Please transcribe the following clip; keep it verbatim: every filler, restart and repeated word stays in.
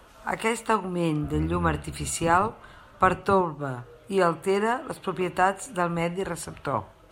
Aquest augment de llum artificial pertorba i altera les propietats del medi receptor.